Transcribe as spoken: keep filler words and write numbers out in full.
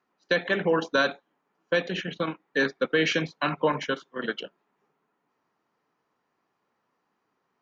Steckel holds that fetishism is the patient's unconscious religion.